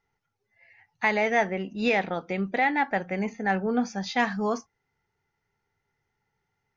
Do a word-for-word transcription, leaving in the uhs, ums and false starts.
A la Edad del Hierro temprana pertenecen algunos hallazgos